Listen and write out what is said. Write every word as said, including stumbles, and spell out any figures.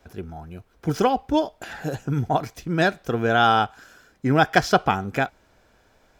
matrimonio. Purtroppo Mortimer troverà in una cassapanca